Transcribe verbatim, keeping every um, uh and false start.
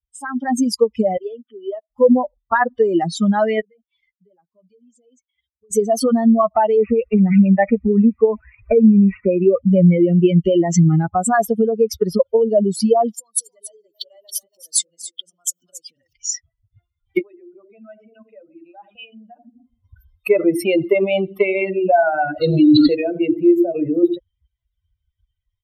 San Francisco quedaría incluida como parte de la zona verde de la COP dieciséis, pues esa zona no aparece en la agenda que publicó el Ministerio de Medio Ambiente la semana pasada. Esto fue lo que expresó Olga Lucía Alfonso, de la directora de las corporaciones autónomas regionales. Pues yo creo que no hay sino que abrir la agenda que recientemente la, el Ministerio de Ambiente y Desarrollo